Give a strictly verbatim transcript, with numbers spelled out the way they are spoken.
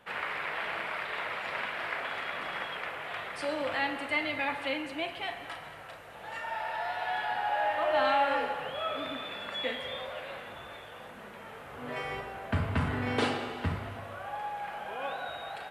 So, um, did any of our friends make it? Hola! Good.